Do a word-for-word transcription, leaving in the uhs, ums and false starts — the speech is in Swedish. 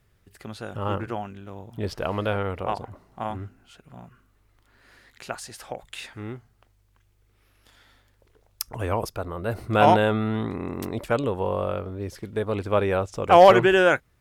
kan man säga. Ja. Daniel och... Just det, ja, men det har jag hört ja, alltså. Ja, mm. Så det var klassiskt hak. Mm. Ja, spännande. Men ja. um, ikväll då var vi skulle, det var lite varierat. Så det ja, så. Det blir det